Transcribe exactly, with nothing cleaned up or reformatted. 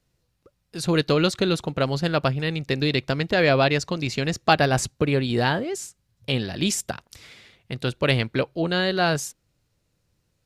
sobre todo los que los compramos en la página de Nintendo directamente, había varias condiciones para las prioridades en la lista. Entonces, por ejemplo, una de las